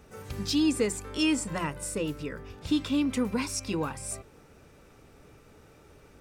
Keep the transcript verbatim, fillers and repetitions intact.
Jesus is that Savior. He came to rescue us.